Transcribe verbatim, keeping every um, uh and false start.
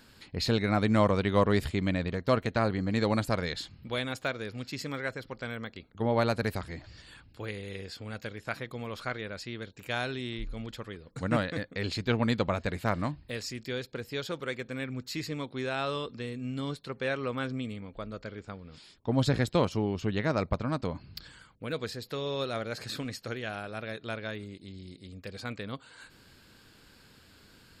Es el granadino Rodrigo Ruiz Jiménez. Director, ¿qué tal? Bienvenido, buenas tardes. Buenas tardes, muchísimas gracias por tenerme aquí. ¿Cómo va el aterrizaje? Pues un aterrizaje como los Harrier, así vertical y con mucho ruido. Bueno, el sitio es bonito para aterrizar, ¿no? El sitio es precioso, pero hay que tener muchísimo cuidado de no estropear lo más mínimo cuando aterriza uno. ¿Cómo se gestó su, su llegada al patronato? Bueno, pues esto la verdad es que es una historia larga, larga y, y, y interesante, ¿no?